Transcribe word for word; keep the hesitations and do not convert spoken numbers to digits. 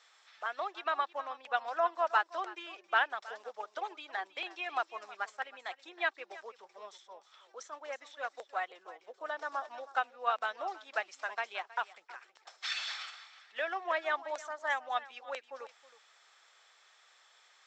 Banongi ba maponomi ba molongo batondi bana Kongo botondi na ndenge maponomi masalemi na kimia pe boboto bonso osango ya biso ya pokwa lelo bokolana mokambi wa banongi balisangali ya Afrika lelo moyambo saza ya mwambi o ekolo